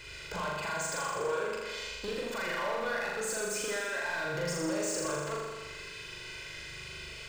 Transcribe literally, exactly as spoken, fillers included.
podcast dot org. You can find all of our episodes here. Um, there's a list of our book